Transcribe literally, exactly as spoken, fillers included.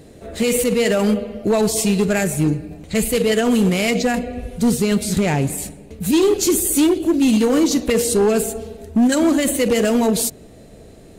receberão o Auxílio Brasil. Receberão, em média, duzentos reais. vinte e cinco milhões de pessoas não receberão auxílio.